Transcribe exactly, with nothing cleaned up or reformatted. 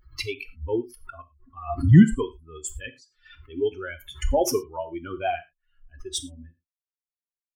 take both, uh, um, use both of those picks. They will draft twelfth overall. We know that at this moment.